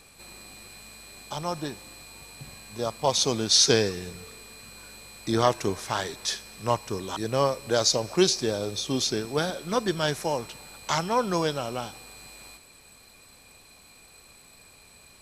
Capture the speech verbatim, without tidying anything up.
Another, the apostle is saying, you have to fight, not to lie. You know, there are some Christians who say, well, not be my fault. I'm not knowing Allah.